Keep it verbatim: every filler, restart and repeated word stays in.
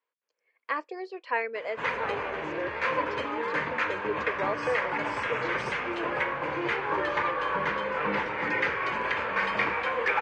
After his retirement as a Prime Minister, he continued to contribute to welfare organizations.